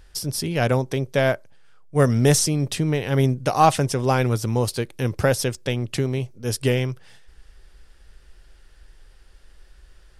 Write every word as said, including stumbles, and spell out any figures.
consistency. I don't think that we're missing too many. I mean, the offensive line was the most impressive thing to me this game.